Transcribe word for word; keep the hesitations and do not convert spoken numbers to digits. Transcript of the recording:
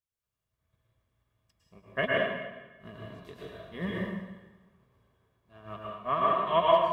Okay, let's get it out here. Now, on, off.